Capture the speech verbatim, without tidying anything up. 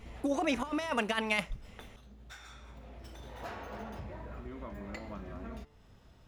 กูก็มีพ่อแม่เหมือนกันไง